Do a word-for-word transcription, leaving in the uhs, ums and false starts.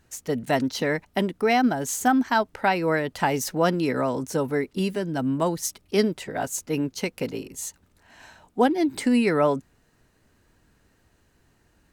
adventure, and grandmas somehow prioritize one-year-olds over even the most interesting chickadees. One- and two-year-old